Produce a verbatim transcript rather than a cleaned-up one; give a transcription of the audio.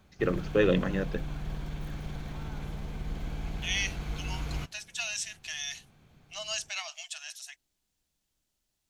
Ni siquiera me despega, imagínate. Eh, como, como te he escuchado decir que no, no esperabas mucho de estos.